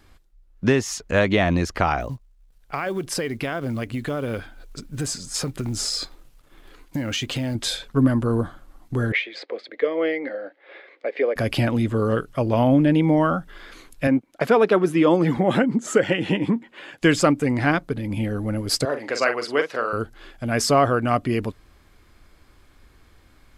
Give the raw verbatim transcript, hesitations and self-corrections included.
This, again, is Kyle. I would say to Gavin, like, you gotta, this is something's, you know, she can't remember where she's supposed to be going, or I feel like I can't leave her alone anymore. And I felt like I was the only one saying there's something happening here when it was starting, because I was with her and I saw her not be able